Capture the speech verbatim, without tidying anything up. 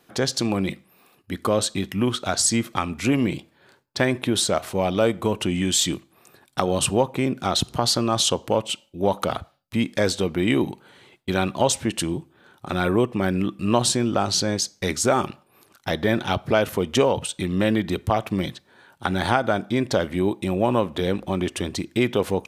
testimony because it looks as if I'm dreaming. Thank you, sir, for allowing God to use you. I was working as personal support worker, P S W, in an hospital, and I wrote my nursing license exam. I then applied for jobs in many departments, and I had an interview in one of them on the twenty-eighth of